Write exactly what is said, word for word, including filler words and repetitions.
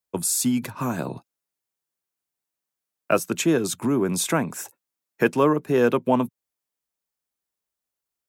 of Sieg Heil. As the cheers grew in strength, Hitler appeared at one of